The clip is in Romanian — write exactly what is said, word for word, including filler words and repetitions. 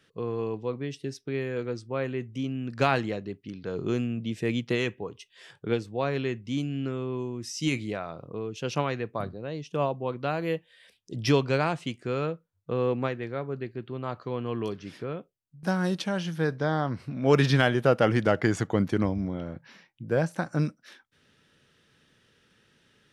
uh, vorbește despre războaiele din Galia, de pildă, în diferite epoci, războaiele din uh, Siria uh, și așa mai departe. Da? Este o abordare geografică uh, mai degrabă decât una cronologică. Da, aici aș vedea originalitatea lui, dacă e să continuăm de asta. În...